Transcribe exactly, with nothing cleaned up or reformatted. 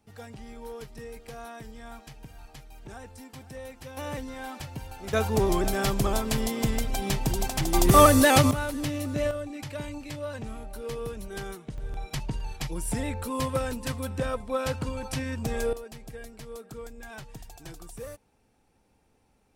Ukangiwotekanya nati kutekanya ngakuona mami ona mami leo nikangiwa nogona usiku bantu kutabwa kuti leo nikangiwa gona na kuse